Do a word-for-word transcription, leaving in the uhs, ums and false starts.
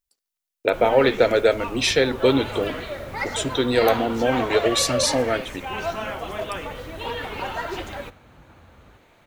La parole est à Madame Michèle Bonneton, pour soutenir l'amendement numéro cinq cent vingt-huit.